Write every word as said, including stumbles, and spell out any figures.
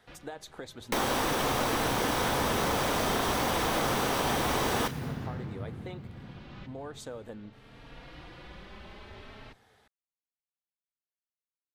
That's Christmas night. A part of you, I think, more so than